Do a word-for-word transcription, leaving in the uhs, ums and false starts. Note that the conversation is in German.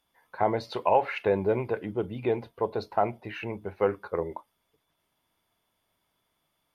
kam es zu Aufständen der überwiegend protestantischen Bevölkerung.